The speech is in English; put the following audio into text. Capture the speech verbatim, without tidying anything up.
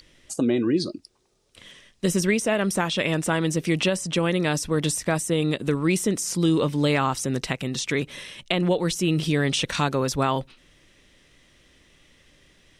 That's the main reason. This is Reset. I'm Sasha Ann Simons. If you're just joining us, we're discussing the recent slew of layoffs in the tech industry and what we're seeing here in Chicago as well.